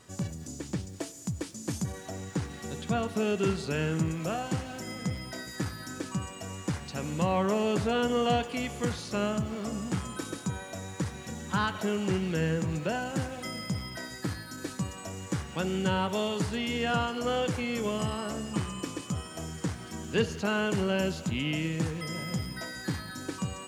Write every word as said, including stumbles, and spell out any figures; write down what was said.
The twelfth of December, tomorrow's unlucky for some. I can remember when I was the unlucky one. This time last year,